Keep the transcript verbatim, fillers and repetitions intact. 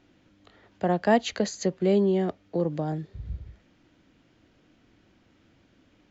прокачка сцепления урбан